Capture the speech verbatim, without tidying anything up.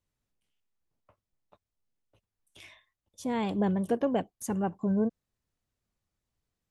ใช่เหมือนมันก็ต้องแบบสำหรับคนรุ่น